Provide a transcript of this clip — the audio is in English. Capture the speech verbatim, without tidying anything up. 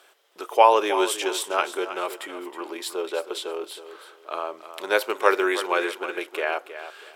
the quality was just not good enough to release those episodes. Um, and that's been part of the reason why there's been a big gap.